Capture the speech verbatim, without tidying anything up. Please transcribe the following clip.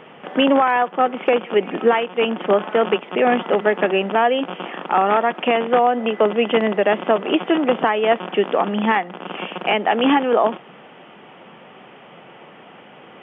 Meanwhile, cloudy skies with light rains will still be experienced over Cagayan Valley, Aurora, Quezon, Bicol region, and the rest of eastern Visayas due to amihan. And amihan will also